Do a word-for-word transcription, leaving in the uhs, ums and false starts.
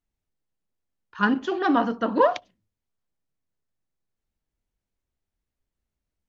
반쪽만 맞았다고?